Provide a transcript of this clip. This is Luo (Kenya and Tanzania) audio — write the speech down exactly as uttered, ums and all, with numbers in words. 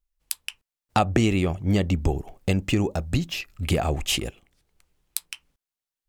Abiriyo nyadiboro en piero abich gi auchiel.